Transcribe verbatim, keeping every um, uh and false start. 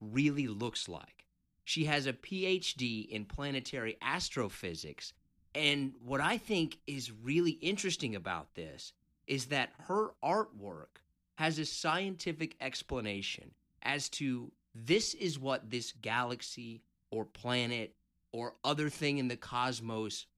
really looks like. She has a P H D in planetary astrophysics. And what I think is really interesting about this is that her artwork has a scientific explanation as to this is what this galaxy or planet or other thing in the cosmos